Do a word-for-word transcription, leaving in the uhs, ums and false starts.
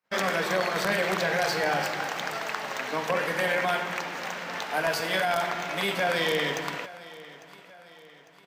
La ciudad de Buenos Aires, muchas gracias, don Jorge Tellerman, a la señora ministra de